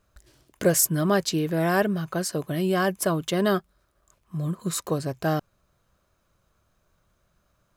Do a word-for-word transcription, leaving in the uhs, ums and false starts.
प्रस्नमाचये वेळार म्हाका सगळें याद जावचें ना म्हूण हुस्को जाता.